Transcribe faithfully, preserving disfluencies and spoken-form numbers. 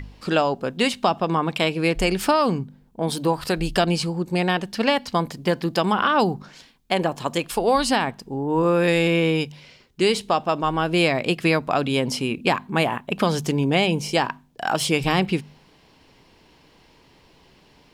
gelopen. Dus papa en mama kregen weer telefoon. Onze dochter die kan niet zo goed meer naar het toilet, want dat doet allemaal auw. En dat had ik veroorzaakt. Oei. Dus papa en mama weer. Ik weer op audiëntie. Ja, maar ja, ik was het er niet mee eens. Ja, als je een geheimpje